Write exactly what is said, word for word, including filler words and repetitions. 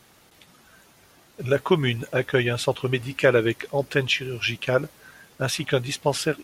La commune accueille un centre médical avec antenne chirurgicale ainsi qu'un dispensaire